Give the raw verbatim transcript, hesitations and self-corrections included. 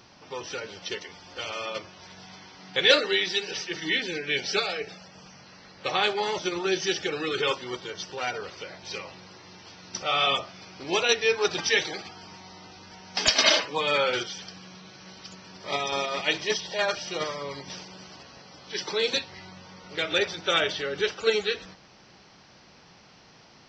both sides of the chicken. Uh, and the other reason, if you're using it inside, the high walls and the lid's just going to really help you with that splatter effect. So, uh, what I did with the chicken was uh, I just have some, just cleaned it. I've got legs and thighs here. I just cleaned it.